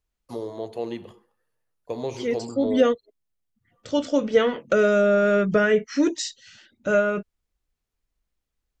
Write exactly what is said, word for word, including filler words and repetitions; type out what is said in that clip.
mon, mon temps libre? Comment je Ok, comble trop mon... bien. Trop trop bien. Euh, ben écoute, euh,